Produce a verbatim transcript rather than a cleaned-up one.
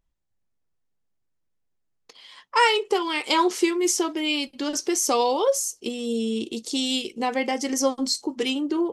Ah, então é, é um filme sobre duas pessoas e, e que, na verdade, eles vão descobrindo